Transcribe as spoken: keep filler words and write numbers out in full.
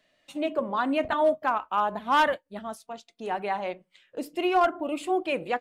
शैक्षणिक मान्यताओं का आधार यहां स्पष्ट किया गया है। स्त्री और पुरुषों के